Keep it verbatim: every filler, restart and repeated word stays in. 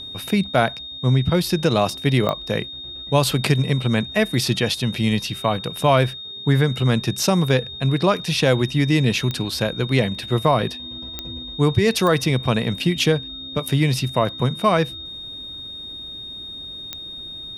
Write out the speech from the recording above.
of feedback when we posted the last video update. Whilst we couldn't implement every suggestion for Unity five point five, we've implemented some of it and we'd like to share with you the initial toolset that we aim to provide. We'll be iterating upon it in future, but for Unity five point five,